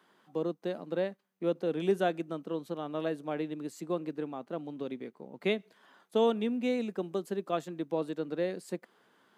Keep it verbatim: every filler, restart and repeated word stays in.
ಬರುತ್ತೆ, ಅಂದರೆ ಇವತ್ತು ರಿಲೀಸ್ ಆಗಿದ್ದ ನಂತರ ಒಂದ್ಸಲ ಅನಲೈಸ್ ಮಾಡಿ ನಿಮಗೆ ಸಿಗೋಂಗಿದ್ರೆ ಮಾತ್ರ ಮುಂದುವರಿಬೇಕು. ಓಕೆ, ಸೊ ನಿಮಗೆ ಇಲ್ಲಿ ಕಂಪಲ್ಸರಿ ಕಾಷನ್ ಡಿಪಾಸಿಟ್ ಅಂದರೆ ಸೆಕ್